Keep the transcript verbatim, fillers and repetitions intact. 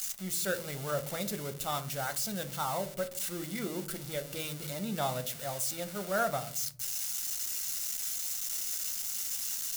You certainly were acquainted with Tom Jackson, and how, but through you, could he have gained any knowledge of Elsie and her whereabouts?